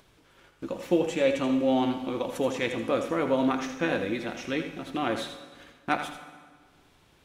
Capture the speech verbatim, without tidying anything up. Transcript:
We've got forty-eight on one, or we've got forty-eight on both. Very well matched pair these, actually. That's nice. That's